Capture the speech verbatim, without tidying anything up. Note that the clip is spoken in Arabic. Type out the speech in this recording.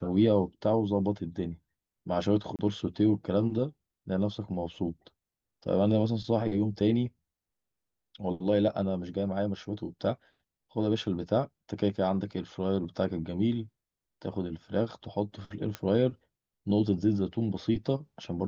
تسوية وبتاع وظبط الدنيا مع شوية خضار سوتيه والكلام ده، تلاقي نفسك مبسوط. طيب أنا مثلا صاحي يوم تاني، والله لا أنا مش جاي معايا مشويات وبتاع، خد يا باشا البتاع، أنت كده كده عندك اير فراير بتاعك الجميل، تاخد الفراخ تحطه في الاير فراير، نقطة زيت زيتون بسيطة عشان